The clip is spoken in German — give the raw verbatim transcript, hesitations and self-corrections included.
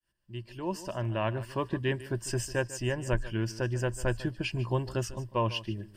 Die Klosteranlage folgte dem für Zisterzienserklöster dieser Zeit typischen Grundriss und Baustil.